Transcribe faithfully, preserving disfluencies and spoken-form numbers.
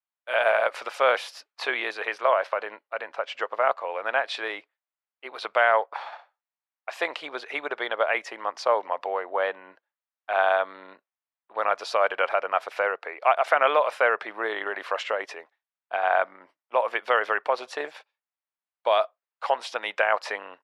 uh, for the first two years of his life, I didn't I didn't touch a drop of alcohol. And then actually, it was about, I think he was he would have been about eighteen months old, my boy, when um, when I decided I'd had enough of therapy. I, I found a lot of therapy really, really frustrating. Um, a lot of it very, very positive, but constantly doubting